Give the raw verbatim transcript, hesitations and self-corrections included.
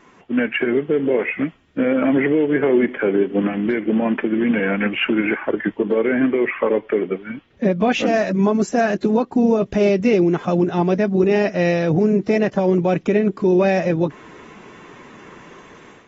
نچه باشه امروز با بی هایی تری بونم بی گمان تدبینه یعنی سوریجی حرکی کداره این دوش خراب ترده بی باشه ما مستعد وکو پیده ونحاون آمده بونه هون تینه تاون بارکرین که و